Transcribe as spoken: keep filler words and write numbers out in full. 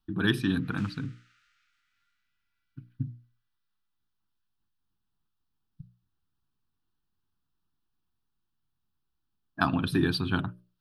Y por ahí sí entra, no sé. Ah, bueno, sí, eso ya.